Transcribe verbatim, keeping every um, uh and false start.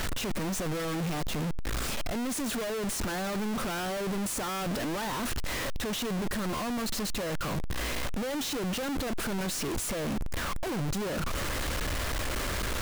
chickens of their own hatching. And Missus Wade smiled and cried and sobbed and laughed till she had become almost hysterical. Then she had jumped up from her seat, saying, "Oh, dear,